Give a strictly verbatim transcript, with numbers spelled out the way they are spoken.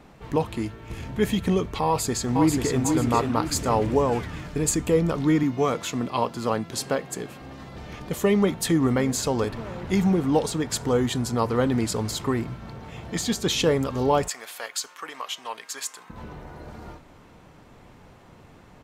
blocky. But if you can look past this and really get into the Mad Max style world, then it's a game that really works from an art design perspective. The frame rate too remains solid, even with lots of explosions and other enemies on screen. It's just a shame that the lighting effects are pretty much non-existent.